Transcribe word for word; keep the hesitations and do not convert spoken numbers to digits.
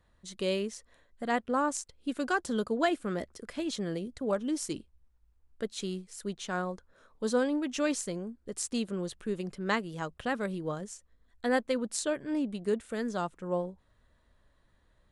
gaze that at last he forgot to look away from it occasionally toward Lucy. But she, sweet child, was only rejoicing that Stephen was proving to Maggie how clever he was, and that they would certainly be good friends after all.